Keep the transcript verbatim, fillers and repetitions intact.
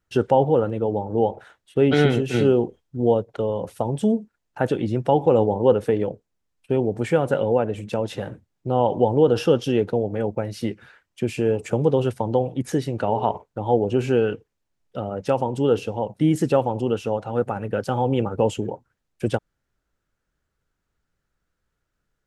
是包括了那个网络，所以其实是嗯嗯我的房租它就已经包括了网络的费用，所以我不需要再额外的去交钱。那网络的设置也跟我没有关系，就是全部都是房东一次性搞好，然后我就是呃交房租的时候，第一次交房租的时候，他会把那个账号密码告诉我。